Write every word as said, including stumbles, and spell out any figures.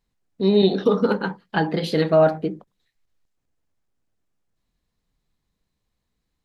Mm. Altre scene forti.